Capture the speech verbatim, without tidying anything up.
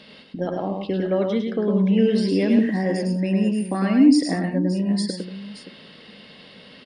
The Archaeological Museum has many finds and the municipality